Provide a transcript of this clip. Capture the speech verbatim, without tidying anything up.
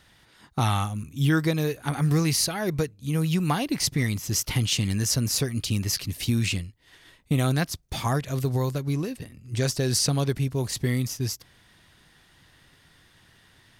Um, you're going to, I'm really sorry, but, you know, you might experience this tension and this uncertainty and this confusion, you know, and that's part of the world that we live in, just as some other people experience this